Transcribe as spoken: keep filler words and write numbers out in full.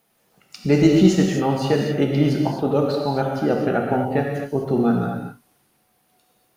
L'édifice est une ancienne église orthodoxe convertie après la conquête ottomane.